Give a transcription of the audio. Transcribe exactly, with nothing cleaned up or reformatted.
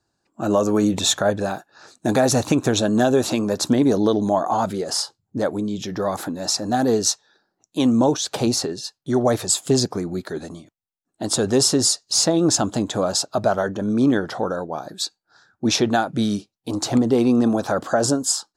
I love the way you describe that. Now, guys, I think there's another thing that's maybe a little more obvious that we need to draw from this, and that is, in most cases, your wife is physically weaker than you. And so this is saying something to us about our demeanor toward our wives. We should not be intimidating them with our presence.